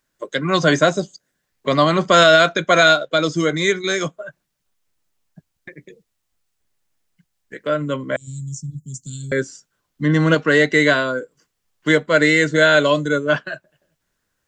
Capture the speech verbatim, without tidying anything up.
¿por qué no nos avisaste? Cuando menos para darte para, para los souvenirs, le digo. Cuando menos es mínimo una playa que diga, fui a París, fui a Londres, ¿verdad?